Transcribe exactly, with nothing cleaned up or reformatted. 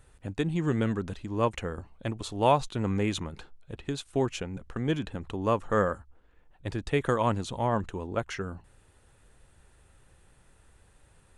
And then he remembered that he loved her, and was lost in amazement at his fortune that permitted him to love her, and to take her on his arm to a lecture.